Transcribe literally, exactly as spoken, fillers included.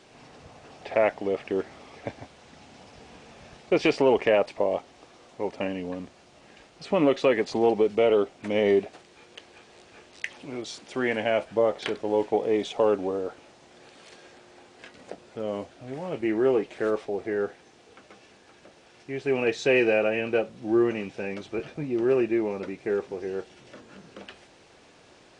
tack lifter. It's just a little cat's paw, little tiny one. This one looks like it's a little bit better made. It was three and a half bucks at the local Ace Hardware. So we want to be really careful here. Usually when I say that I end up ruining things, but you really do want to be careful here.